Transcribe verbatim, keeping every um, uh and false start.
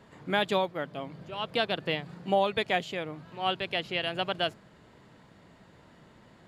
मैं जॉब करता हूँ। जॉब क्या करते हैं? मॉल पे कैशियर हूँ। मॉल पे कैशियर हैं, ज़बरदस्त।